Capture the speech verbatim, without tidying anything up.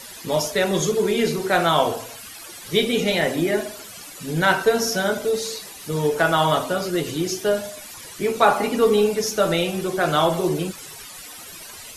Nós temos o Luiz do canal Vida Engenharia, Natan Santos do canal Natan Legista e o Patrick Domingues também do canal Domingues.